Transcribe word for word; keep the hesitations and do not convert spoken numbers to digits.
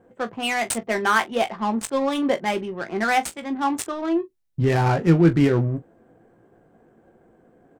for parents if they're not yet homeschooling, but maybe were interested in homeschooling? Yeah, it would be a